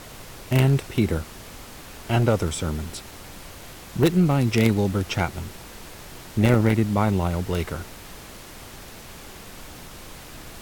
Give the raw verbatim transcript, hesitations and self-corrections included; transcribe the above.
and Peter, and Other Sermons. Written by J. Wilbur Chapman. Narrated by Lyle Blaker.